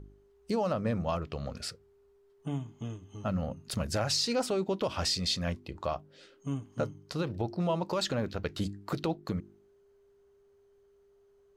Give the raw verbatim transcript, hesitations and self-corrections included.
ような面もあると思うんです。うんうんうん、あの、つまり雑誌がそういうことを発信しないっていうか、うんうん、例えば僕もあんま詳しくないけど、例えば TikTok